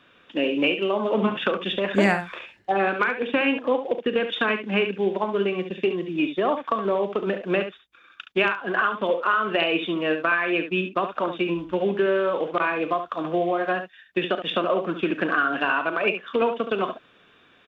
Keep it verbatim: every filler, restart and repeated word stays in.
nee, Nederlander, om het zo te zeggen. Ja. Uh, maar er zijn ook op de website een heleboel wandelingen te vinden die je zelf kan lopen met, met ja, een aantal aanwijzingen waar je wie wat kan zien broeden of waar je wat kan horen. Dus dat is dan ook natuurlijk een aanrader. Maar ik geloof dat er nog